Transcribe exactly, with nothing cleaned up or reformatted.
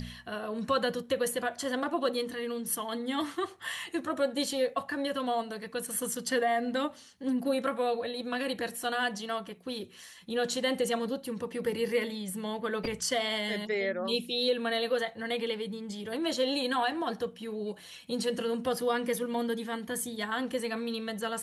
eh, un po' da tutte queste parti, cioè sembra proprio di entrare in un sogno, e proprio dici ho cambiato mondo, che cosa sta succedendo, in cui proprio quelli magari personaggi, no, che qui in Occidente siamo tutti un po' più per il realismo, quello che È c'è vero. nei film, nelle cose, non è che le vedi in giro, invece lì no, è molto più incentrato un po' su, anche sul mondo di fantasia, anche se cammini in mezzo alla